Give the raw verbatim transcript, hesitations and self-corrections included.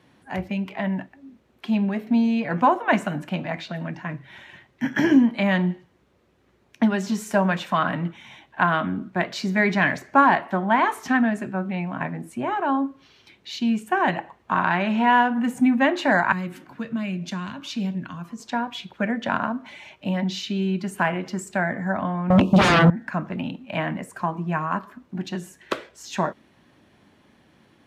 I think, and came with me, or both of my sons came actually one time. And it was just so much fun. Um, but she's very generous. But the last time I was at Vogue Knitting Live in Seattle, she said, I have this new venture. I've quit my job. She had an office job. She quit her job and she decided to start her own yarn company. And it's called Yath, which is short